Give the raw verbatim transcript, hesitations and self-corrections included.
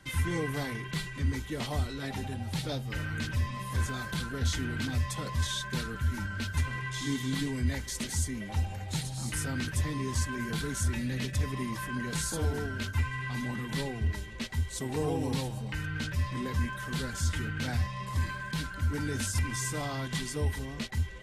Feel right and make your heart lighter than a feather as I caress you with my touch therapy, leaving you in ecstasy. I'm simultaneously erasing negativity from your soul. I'm on a roll, so roll over and let me caress your back. When this massage is over,